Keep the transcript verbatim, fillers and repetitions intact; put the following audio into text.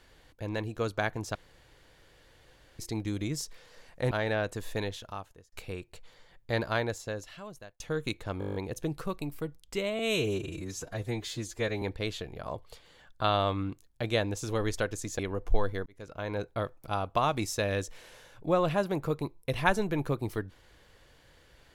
And then he goes back inside tasting duties and Ina to finish off this cake. And Ina says, how is that turkey coming? It's been cooking for days. I think she's getting impatient, y'all. Um, again, this is where we start to see some rapport here because Ina or uh, Bobby says, well, it has been cooking. It hasn't been cooking for